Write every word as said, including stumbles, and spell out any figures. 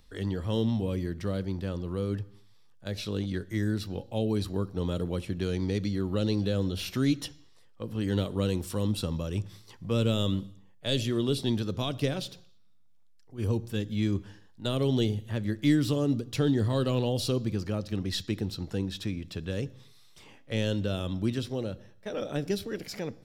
in your home while you're driving down the road. Actually, your ears will always work no matter what you're doing. Maybe you're running down the street. Hopefully you're not running from somebody. But um, as you were listening to the podcast, we hope that you not only have your ears on, but turn your heart on also, because God's going to be speaking some things to you today. And um, we just want to kind of, I guess we're going to kind of